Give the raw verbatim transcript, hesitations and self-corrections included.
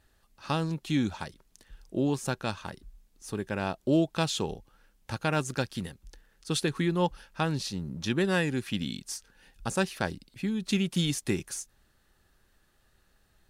阪急杯、大阪杯、それから桜花賞、宝塚記念、そして冬の阪神ジュベナイルフィリーズ、朝日杯フューチリティステークス、